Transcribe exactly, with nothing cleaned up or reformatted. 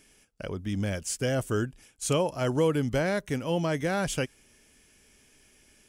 That would be Matt Stafford. So I wrote him back, and oh my gosh, I